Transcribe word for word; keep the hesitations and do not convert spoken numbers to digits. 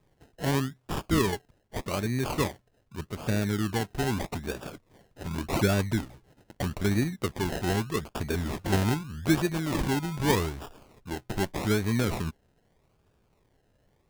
And still, starting this off with the sanity that plays together. And what I do, completing the first leg of today's journey, visit illustrated plays, your quick treasure lesson.